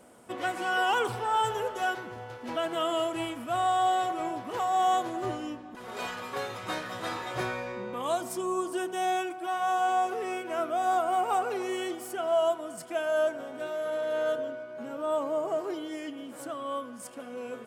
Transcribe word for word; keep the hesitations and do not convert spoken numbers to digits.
غزل خواندم قناری وار و گام با سوز دلگاهی نوایی ساز کردم نوایی ساز کردم